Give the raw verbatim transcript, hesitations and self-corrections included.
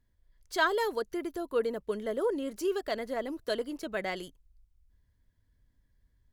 చాలా ఒత్తిడితో కూడిన పుండ్లలో నిర్జీవ కణజాలం తొలగించబడాలి.